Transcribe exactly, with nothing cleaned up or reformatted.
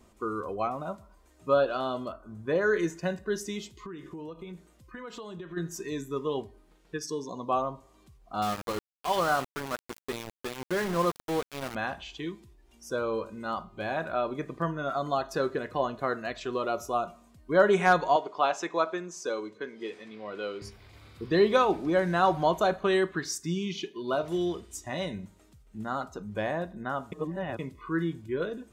for a while now. But um, there is tenth Prestige, pretty cool looking. Pretty much the only difference is the little pistols on the bottom. Um, but all around, pretty much the same thing. Very noticeable in a match too, so not bad. Uh, we get the permanent unlock token, a calling card, an extra loadout slot. We already have all the classic weapons, so we couldn't get any more of those. But there you go. We are now multiplayer Prestige level ten. Not bad. Not bad. Looking pretty good.